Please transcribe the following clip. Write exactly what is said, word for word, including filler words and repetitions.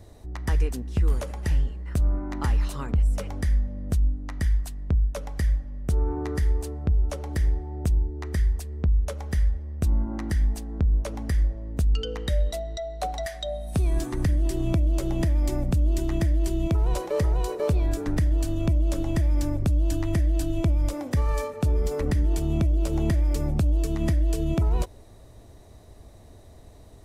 I didn't cure the pain. I harness it.